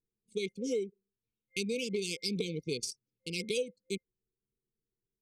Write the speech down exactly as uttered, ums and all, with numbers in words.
play through, and then I'll be like, I'm done with this. And I go,